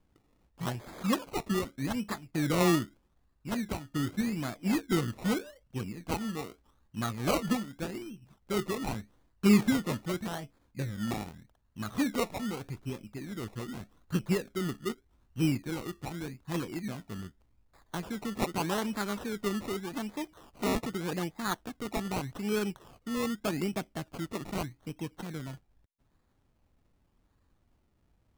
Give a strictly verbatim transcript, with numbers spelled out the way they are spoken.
Phải biết phát hiện ngăn chặn từ đầu, ngăn chặn từ khi mà ý tưởng xấu của những cán bộ mà lợi dụng cái cơ chế này từ khi còn sơ thai để mà mà không cho cán bộ thực hiện cái ý đồ xấu này, thực hiện cái mục đích vì cái lợi ích cá nhân hay lợi ích đó của mình. À, sư trân trọng cảm ơn phó giáo sư tiến sĩ Vũ Văn Phúc, phó chủ tịch hội đồng khoa học các cơ quan đảng trung ương, nguyên tổng biên tập tạp chí Cộng sản về cuộc trao đổi này.